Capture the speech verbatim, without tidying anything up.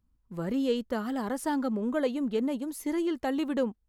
வரி ஏய்த்தால் அரசாங்கம் உங்களையும் என்னையும் சிறையில் தள்ளிவிடும்.